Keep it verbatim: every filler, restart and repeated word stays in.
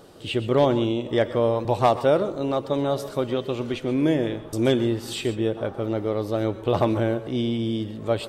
się broni jako bohater, natomiast chodzi o to, żebyśmy my zmyli z siebie pewnego rodzaju plamy i właśnie